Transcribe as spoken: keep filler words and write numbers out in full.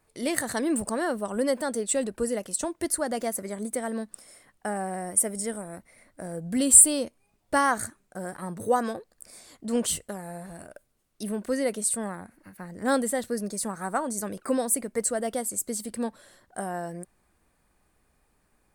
les Chachamim vont quand même avoir l'honnêteté intellectuelle de poser la question. Petsua Daka, ça veut dire littéralement, euh, ça veut dire euh, euh, blessé par euh, un broiement. Donc, euh, ils vont poser la question, à, enfin, l'un des sages pose une question à Rava en disant, mais comment on sait que Petsua Daka, c'est spécifiquement... Euh,